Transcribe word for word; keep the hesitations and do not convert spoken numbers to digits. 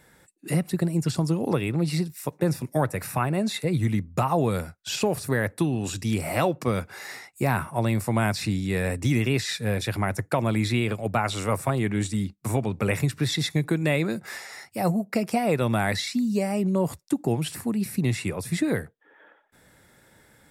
Je hebt natuurlijk een interessante rol erin. Want je zit, bent van Ortec Finance. Hè? Jullie bouwen software tools die helpen ja, alle informatie uh, die er is uh, zeg maar, te kanaliseren. Op basis waarvan je dus die bijvoorbeeld beleggingsbeslissingen kunt nemen. Ja, hoe kijk jij er dan naar? Zie jij nog toekomst voor die financieel adviseur?